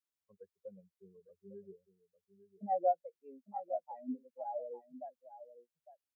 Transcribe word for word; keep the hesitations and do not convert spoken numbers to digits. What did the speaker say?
context dependent to like individual. Can I love that you can I love that you as well? What is that?